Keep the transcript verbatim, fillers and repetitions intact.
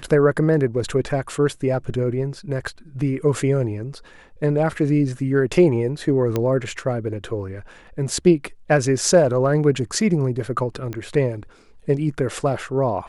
What they recommended was to attack first the Apododians, next the Ophionians, and after these the Eurytanians, who were the largest tribe in Aetolia, and speak, as is said, a language exceedingly difficult to understand, and eat their flesh raw.